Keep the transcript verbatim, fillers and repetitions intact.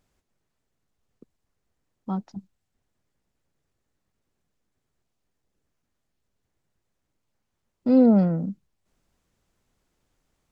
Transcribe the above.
맞아. 음,